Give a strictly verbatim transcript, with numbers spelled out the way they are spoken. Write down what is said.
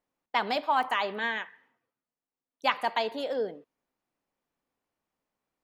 แต่ไม่พอใจมากอยากจะไปที่อื่น